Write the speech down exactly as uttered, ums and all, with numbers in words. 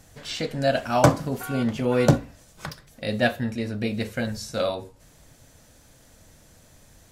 Checking that out, hopefully enjoyed. It definitely is a big difference, so